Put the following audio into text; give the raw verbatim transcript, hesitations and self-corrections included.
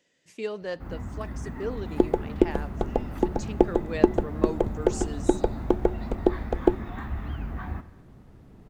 Feel that the flexibility you might have to tinker with remote versus